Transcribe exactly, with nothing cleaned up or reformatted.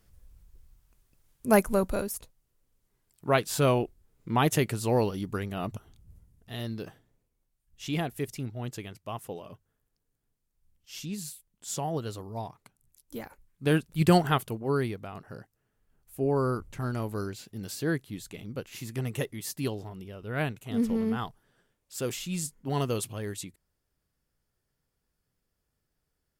like low post. Right. So Maite Cazorla you bring up, and she had fifteen points against Buffalo. She's solid as a rock. Yeah. There, you don't have to worry about her. Four turnovers in the Syracuse game, but she's going to get you steals on the other end, cancel mm-hmm. them out. So she's one of those players you